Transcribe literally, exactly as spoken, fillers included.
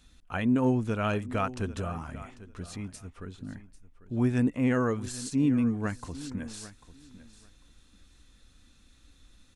I know that I've got to die, proceeds the prisoner, with an air of seeming recklessness.